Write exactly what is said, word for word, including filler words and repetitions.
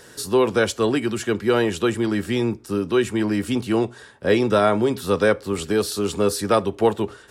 Vencedor desta Liga dos Campeões dois mil e vinte dois mil e vinte e um, ainda há muitos adeptos desses na cidade do Porto.